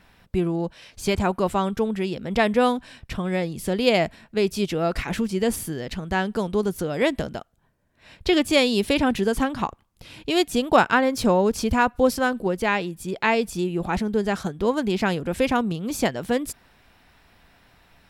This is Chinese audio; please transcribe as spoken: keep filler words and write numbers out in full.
比如协调各方终止也门战争，承认以色列为记者卡舒吉的死承担更多的责任等等。这个建议非常值得参考，因为尽管阿联酋、其他波斯湾国家以及埃及与华盛顿在很多问题上有着非常明显的分歧，